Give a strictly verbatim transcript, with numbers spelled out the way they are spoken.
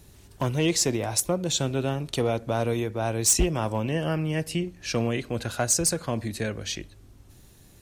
آنها یک سری اسناد نشان دادند که باید برای بررسی موانع امنیتی شما یک متخصص کامپیوتر باشید.